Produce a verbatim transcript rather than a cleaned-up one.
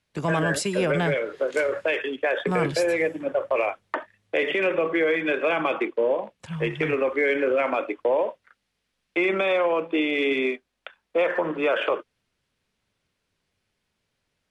Την κομμανοψυγείο, ναι. Βεβαίως, βεβαίως θα έχει νοικιάσει περιφέρεια για τη μεταφορά. Εκείνο το οποίο είναι δραματικό, εκείνο το οποίο είναι δραματικό, είναι ότι έχουν διασωθεί